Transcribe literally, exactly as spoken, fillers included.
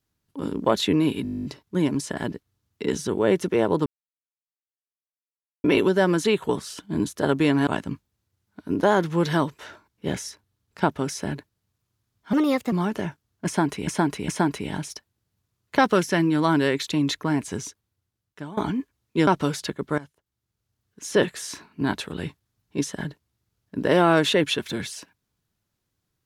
What you need, Liam said, is a way to be able to meet with them as equals instead of being held by them. And that would help, yes, Kapos said. How many of them are there? Asanti, Asanti, Asanti asked. Kapos and Yolanda exchanged glances. Go on. Kapos took a breath. Six, naturally, he said. They are shapeshifters.